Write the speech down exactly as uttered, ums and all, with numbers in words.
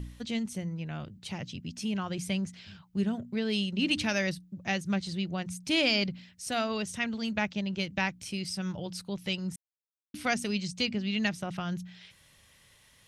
intelligence and, you know, Chat G P T and all these things, we don't really need each other as, as much as we once did. So it's time to lean back in and get back to some old school things for us that we just did because we didn't have cell phones.